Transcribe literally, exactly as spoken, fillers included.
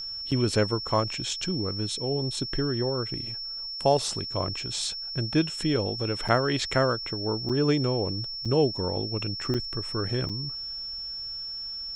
He was ever conscious, too, of his own superiority, falsely conscious, and did feel that if Harry's character were really known, no girl would in truth prefer him.